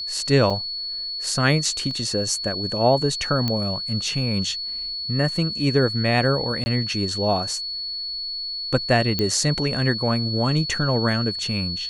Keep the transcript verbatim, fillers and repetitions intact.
Still, science teaches us that with all this turmoil and change, nothing either of matter or energy is lost, but that it is simply undergoing one eternal round of change.